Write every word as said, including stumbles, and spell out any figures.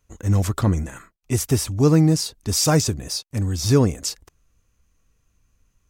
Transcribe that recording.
and overcoming them. It's this willingness, decisiveness, and resilience